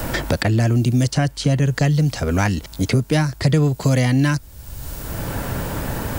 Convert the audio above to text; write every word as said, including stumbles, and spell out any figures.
በቀላሉ እንዲመቻች ያደርጋልም ተብሏል። ኢትዮጵያ ከደቡብ ኮሪያና